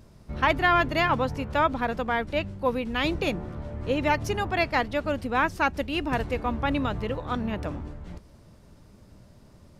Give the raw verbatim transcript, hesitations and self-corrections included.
हैदराबाद रे अवस्थित Bharat biotech Covid nineteen एही वैक्सीन उपरे कार्य करुथिबा सातटी भारतीय कंपनी मध्यरु अन्यतम।